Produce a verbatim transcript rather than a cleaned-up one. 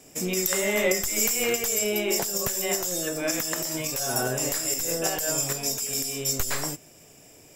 निवेटी तूने निगाहे करम की।